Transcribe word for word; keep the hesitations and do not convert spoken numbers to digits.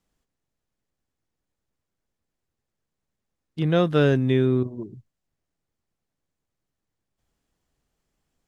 You know the new